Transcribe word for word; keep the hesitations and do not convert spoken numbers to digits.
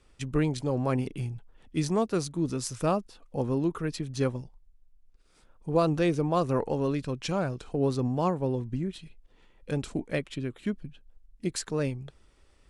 which brings no money in, is not as good as that of a lucrative devil. One day the mother of a little child, who was a marvel of beauty, and who acted a Cupid, exclaimed,